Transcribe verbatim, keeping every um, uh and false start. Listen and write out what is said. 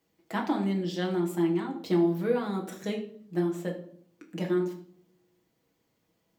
Quand on est une jeune enseignante, puis on veut entrer dans cette grande